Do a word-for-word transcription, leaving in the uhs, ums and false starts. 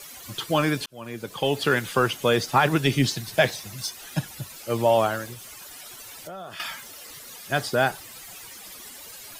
twenty to twenty. The Colts are in first place, tied with the Houston Texans, of all irony. Uh, that's that.